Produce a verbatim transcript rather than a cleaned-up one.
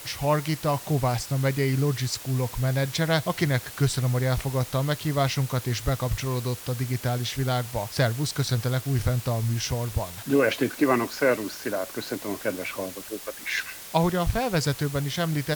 Hargita, a Kovászna megyei Logi Schoolok menedzsere, akinek köszönöm, hogy elfogadta a meghívásunkat és bekapcsolódott a digitális világba. Szervusz, köszöntelek újfent a műsorban. Jó estét kívánok, szervusz Szilárd, köszöntöm a kedves hallgatókat is. Ahogy a felvezetőben is említett,